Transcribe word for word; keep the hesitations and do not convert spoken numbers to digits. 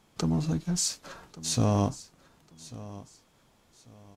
I guess. So, so.